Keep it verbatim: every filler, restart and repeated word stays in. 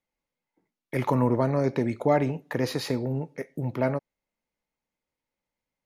El conurbano de Tebicuary crece según un plano